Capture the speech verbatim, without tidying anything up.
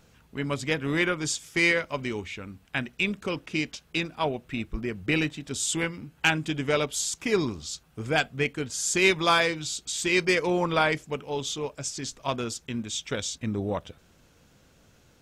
We must get rid of this fear of the ocean and inculcate in our people the ability to swim and to develop skills that they could save lives, save their own life, but also assist others in distress in the water.